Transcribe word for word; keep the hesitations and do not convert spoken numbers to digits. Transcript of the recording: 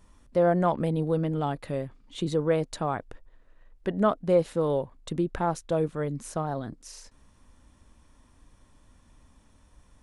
There are not many women like her. She's a rare type, but not therefore to be passed over in silence.